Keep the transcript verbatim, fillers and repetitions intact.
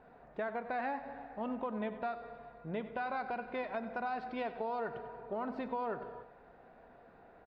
क्या करता है, उनको निपटा निपटारा करके अंतर्राष्ट्रीय कोर्ट, कौन सी कोर्ट,